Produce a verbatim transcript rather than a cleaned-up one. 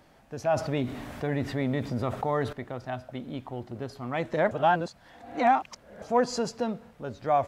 This has to be thirty-three newtons, of course, because it has to be equal to this one right there. Yeah, force system, let's draw